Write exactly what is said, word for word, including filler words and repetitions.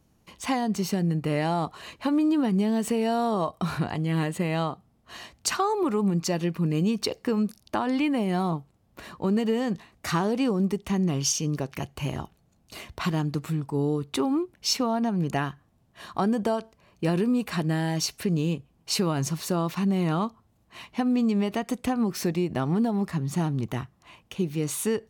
사연 주셨는데요. 현미님 안녕하세요. 안녕하세요. 처음으로 문자를 보내니 조금 떨리네요. 오늘은 가을이 온 듯한 날씨인 것 같아요. 바람도 불고 좀 시원합니다. 어느덧 여름이 가나 싶으니 시원섭섭하네요. 현미님의 따뜻한 목소리 너무너무 감사합니다. 케이비에스